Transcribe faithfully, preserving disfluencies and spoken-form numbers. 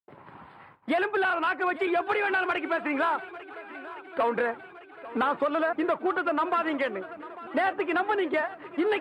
எலும்பில்லாத நாக்க வச்சு எப்படி வேணாலும் மடக்கி பேசுறீங்களா? கவுண்டர், நான் சொல்லல இந்த கூட்டத்தை நம்பாதீங்கன்னு. நேத்துக்கு நம்ப நீங்க, இன்னைக்கு